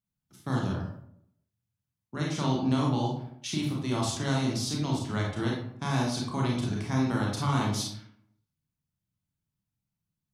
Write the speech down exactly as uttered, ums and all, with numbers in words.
Further, Rachel Noble, chief of the Australian Signals Directorate, has, according to the Canberra Times,